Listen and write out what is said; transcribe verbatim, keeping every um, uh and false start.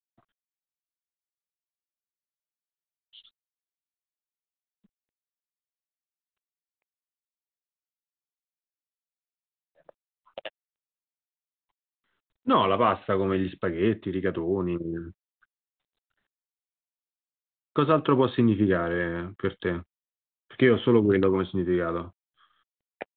No, la pasta come gli spaghetti, i rigatoni. Cos'altro può significare per te? Perché io ho solo quello come significato.